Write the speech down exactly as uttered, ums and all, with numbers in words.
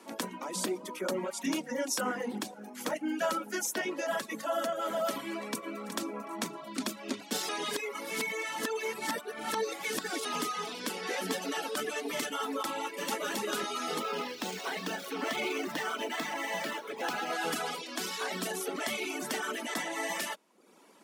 I seek to cure what's deep inside, frightened of this thing that I've become. There's nothing that a hundred men or more could ever do. I bless the rains down in Africa. I bless the rains down in Africa.